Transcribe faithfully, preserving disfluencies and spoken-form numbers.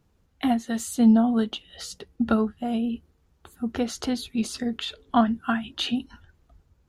As a sinologist, Beauvais focused his research on I Ching.